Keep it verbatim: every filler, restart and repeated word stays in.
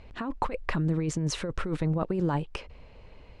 How quick come the reasons for approving what we like.